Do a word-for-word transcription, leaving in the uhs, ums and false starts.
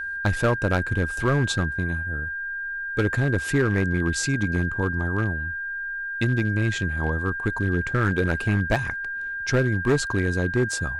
I felt that I could have thrown something at her, but a kind of fear made me recede again toward my room. Indignation, however, quickly returned, and I came back, treading briskly as I did so.